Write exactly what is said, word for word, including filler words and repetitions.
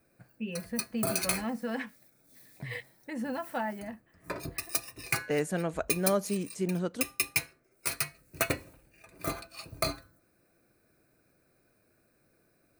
Sí, eso es típico, ¿no? Eso, eso no falla. Eso no fa- No, si, si nosotros